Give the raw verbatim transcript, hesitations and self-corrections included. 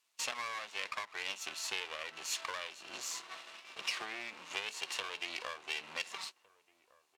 Summarise our comprehensive survey discloses the true versatility of their methods.